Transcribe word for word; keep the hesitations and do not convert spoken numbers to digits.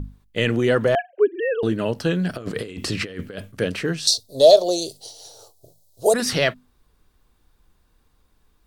And we are back with Natalie Knowlton of A to J Ventures. Natalie, what is happening